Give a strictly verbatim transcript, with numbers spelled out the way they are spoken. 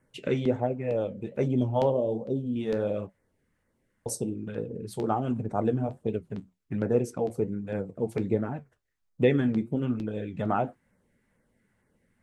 مش اي حاجه، باي مهاره او اي اصل سوق العمل بتتعلمها في في المدارس او في ال- او في الجامعات. دايما بيكون الجامعات